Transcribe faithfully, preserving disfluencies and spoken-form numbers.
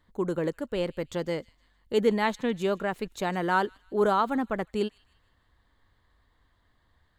குடுகளுக்கு பெயர் பெற்றது. இது நேஷனல் ஜியோகிராஃபிக் சேனலால் ஒரு ஆவணப்படத்தில்